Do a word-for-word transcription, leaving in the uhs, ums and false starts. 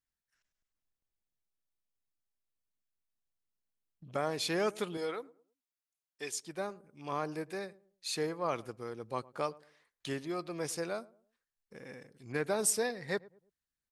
Ben şeyi hatırlıyorum. Eskiden mahallede şey vardı, böyle bakkal geliyordu mesela. Ee, nedense hep